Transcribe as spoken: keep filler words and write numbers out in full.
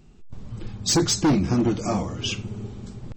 sixteen hundred hours.